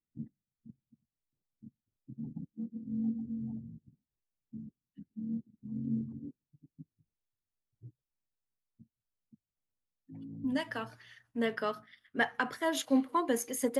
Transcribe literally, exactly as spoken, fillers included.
D'accord, d'accord. Bah, après, je comprends parce que cette